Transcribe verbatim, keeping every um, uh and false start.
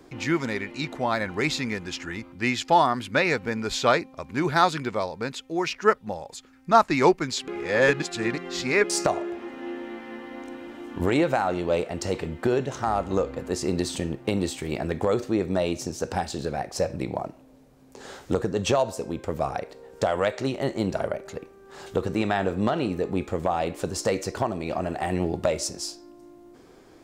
rejuvenated equine and racing industry, these farms may have been the site of new housing developments or strip malls, not the open space. Stop. Reevaluate and take a good hard look at this industry, industry and the growth we have made since the passage of Act seventy-one. Look at the jobs that we provide, directly and indirectly. Look at the amount of money that we provide for the state's economy on an annual basis.